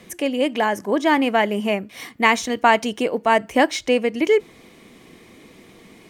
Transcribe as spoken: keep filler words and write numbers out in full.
के लिए ग्लासगो जाने वाले हैं। नेशनल पार्टी के उपाध्यक्ष डेविड लिटिल